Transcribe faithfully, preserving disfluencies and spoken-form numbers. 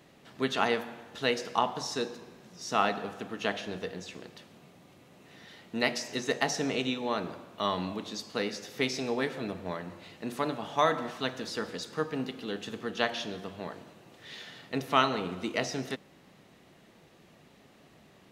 which I have placed opposite side of the projection of the instrument. Next is the S M eighty-one, um, which is placed facing away from the horn in front of a hard reflective surface perpendicular to the projection of the horn. And finally, the S M fifty